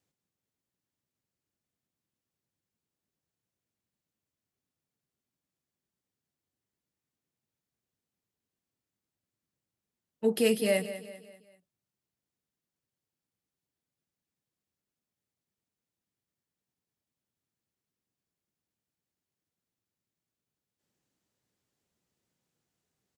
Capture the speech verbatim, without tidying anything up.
O que que é?